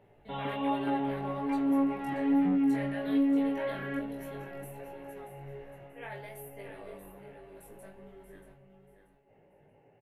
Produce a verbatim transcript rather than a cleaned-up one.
Però all'estero